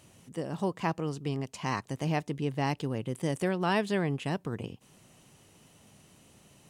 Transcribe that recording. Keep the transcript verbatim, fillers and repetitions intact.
the whole Capitol is being attacked, that they have to be evacuated, that their lives are in jeopardy.